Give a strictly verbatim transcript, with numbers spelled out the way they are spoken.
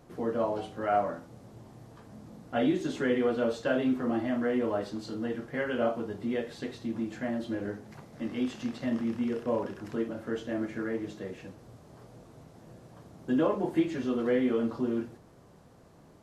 four dollars per hour. I used this radio as I was studying for my ham radio license and later paired it up with a D X sixty B transmitter and H G ten B V F O to complete my first amateur radio station. The notable features of the radio include